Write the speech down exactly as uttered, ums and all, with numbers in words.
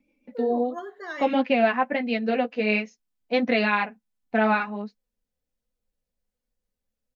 tú O sea, como que vas aprendiendo lo que es entregar trabajos.